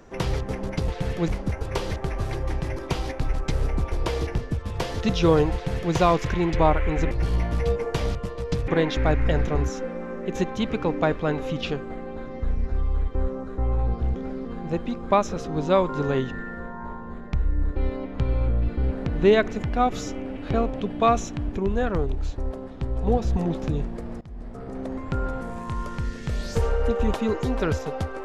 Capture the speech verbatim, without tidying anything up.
with the joint without screen bar in the branch pipe entrance. It's a typical pipeline feature. The peak passes without delay. The active cuffs help to pass through narrowings more smoothly. If you feel interested